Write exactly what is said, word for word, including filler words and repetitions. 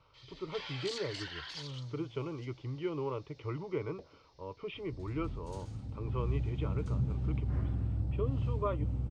투표를 할 수 있겠냐 이거죠. 음. 그래서 저는 이거 김기현 의원한테 결국에는 어, 표심이 몰려서 당선이 되지 않을까 저는 그렇게 보고 있습니다. 변수가